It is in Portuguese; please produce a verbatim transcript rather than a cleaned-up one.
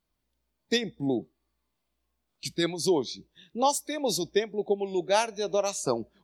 templo que temos hoje. Nós temos o templo como lugar de adoração.